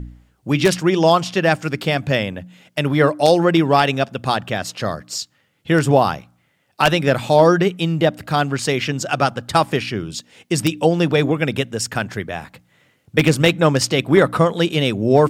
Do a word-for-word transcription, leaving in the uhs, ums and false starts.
We just relaunched it after the campaign, and we are already riding up the podcast charts. Here's why. I think that hard, in-depth conversations about the tough issues is the only way we're going to get this country back. Because make no mistake, we are currently in a war